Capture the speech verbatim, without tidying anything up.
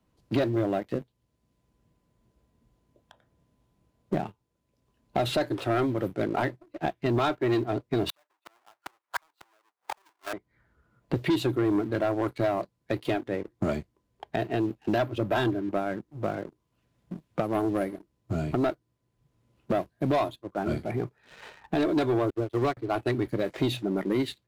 getting reelected. Yeah. A second term would have been, I, in my opinion, uh, in a the peace agreement that I worked out at Camp David. Right. And, and, and that was abandoned by, by, by Ronald Reagan. Right. I'm not, well, it was abandoned right. by him. And it never was resurrected. I think we could have peace in the Middle East.